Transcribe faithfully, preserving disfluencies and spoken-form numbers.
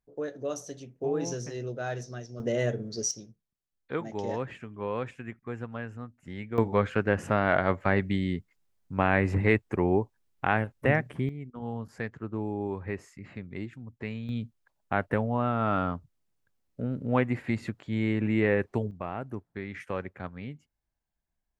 gosta de Pô, coisas e lugares mais modernos, assim? eu Como é que é? gosto, gosto de coisa mais antiga, eu gosto dessa vibe mais retrô. Até Uhum. aqui no centro do Recife mesmo tem até uma, um, um edifício que ele é tombado pe- historicamente,